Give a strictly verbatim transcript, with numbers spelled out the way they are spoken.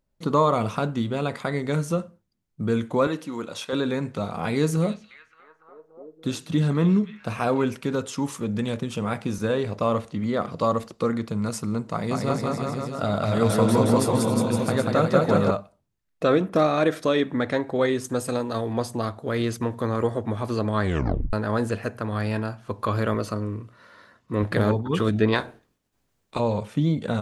تدور على حد يبيع لك حاجة جاهزة بالكواليتي والأشكال اللي انت عايزها، تشتريها منه. تحاول كده تشوف الدنيا هتمشي معاك ازاي، هتعرف تبيع، هتعرف تتارجت الناس اللي انت عايزها، آه، هيوصل لهم مثلا الحاجة بتاعتك ولا لا. طب انت عارف طيب مكان كويس مثلا او مصنع كويس ممكن اروحه بمحافظة معينة او انزل حتة معينة في القاهرة مثلا، ممكن هو اشوف بص، الدنيا. اه في